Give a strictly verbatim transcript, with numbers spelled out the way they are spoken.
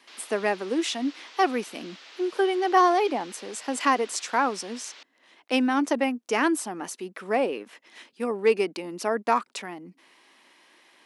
Since the revolution, everything, including the ballet dancers, has had its trousers. A mountebank dancer must be grave. Your rigadoons are doctrine.